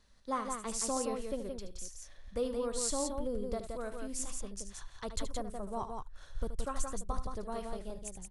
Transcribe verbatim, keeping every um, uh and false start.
Last I saw your fingertips. They were so blue that for a few seconds I took them for rock, but thrust the butt of the rifle against them.